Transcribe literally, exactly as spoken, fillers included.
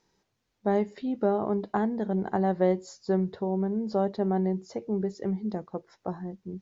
Bei Fieber und anderen Allerweltssymptomen sollte man den Zeckenbiss im Hinterkopf behalten.